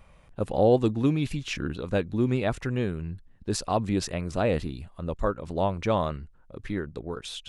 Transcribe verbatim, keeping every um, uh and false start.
Of all the gloomy features of that gloomy afternoon, this obvious anxiety on the part of Long John appeared the worst.